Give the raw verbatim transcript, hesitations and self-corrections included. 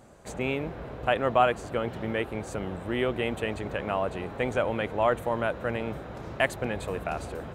sixteen, Titan Robotics is going to be making some real game-changing technology, things that will make large format printing exponentially faster.